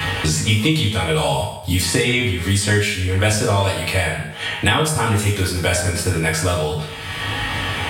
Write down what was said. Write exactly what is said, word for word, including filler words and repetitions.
You think you've done it all. You've saved, you've researched, you've invested all that you can. Now it's time to take those investments to the next level.